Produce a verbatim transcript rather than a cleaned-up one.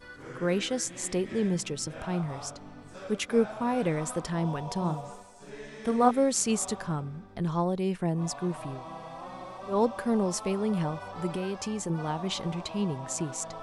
gracious, stately mistress of Pinehurst, which grew quieter as the time went on. The lovers ceased to come, and holiday friends grew few. The old colonel's failing health, the gaieties and lavish entertaining ceased.